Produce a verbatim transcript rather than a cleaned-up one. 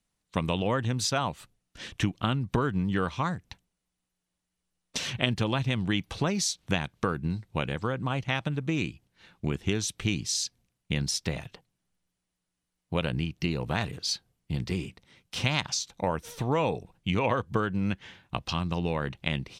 from the Lord himself, to unburden your heart, and to let him replace that burden, whatever it might happen to be, with his peace instead. What a neat deal that is, indeed. Cast or throw your burden upon the Lord, and